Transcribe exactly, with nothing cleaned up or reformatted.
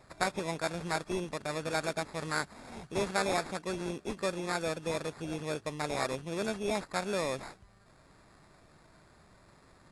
Pase con Carlos Martín, portavoz de la plataforma Les Balears Acollint y coordinador de Refugees Welcome Baleares. Muy buenos días, Carlos.